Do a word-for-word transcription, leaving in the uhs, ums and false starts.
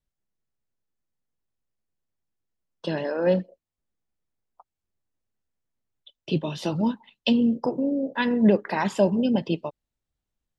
Trời ơi, thịt bò sống á, em cũng ăn được cá sống nhưng mà thịt bò